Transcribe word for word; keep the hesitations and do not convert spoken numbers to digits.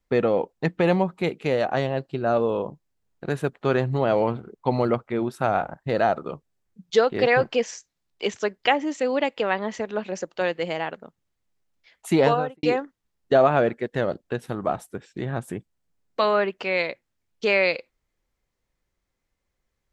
pero esperemos que, que hayan alquilado receptores nuevos como los que usa Gerardo, Yo que es creo un- que es- estoy casi segura que van a ser los receptores de Gerardo. si es así, Porque, ya vas a ver que te, te salvaste, si es así. porque que